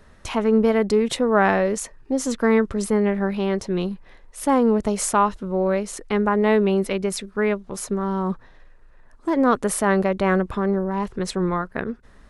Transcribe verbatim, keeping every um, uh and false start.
Having bid adieu to Rose, Missus Graham presented her hand to me, saying with a soft voice, and by no means a disagreeable smile, "Let not the sun go down upon your wrath, Mister Markham.